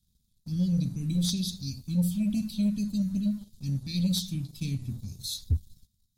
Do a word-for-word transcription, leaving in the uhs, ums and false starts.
Among the producers are Infinity Theatre Company and Perry Street Theatre Plays.